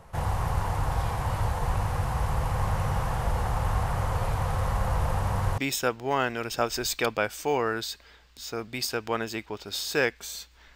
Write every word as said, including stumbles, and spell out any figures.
b sub one, notice how this is scaled by fours, so b sub one is equal to six.